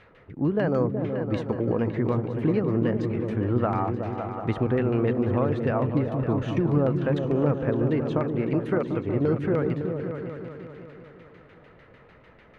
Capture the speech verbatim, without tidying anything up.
I udlandet, hvis forbrugerne køber flere udenlandske fødevarer. Hvis modellen med den højeste afgift på syv hundrede og halvtreds kroner per udledt ton bliver indført, så vil det medføre et